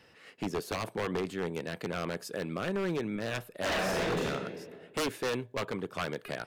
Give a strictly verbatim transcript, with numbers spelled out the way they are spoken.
He's a sophomore majoring in economics and minoring in math at Saint John's. Hey, Finn, welcome to ClimateCast.